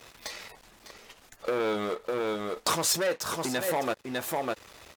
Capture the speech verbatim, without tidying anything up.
euh, euh, transmettre, transmettre une information, une information.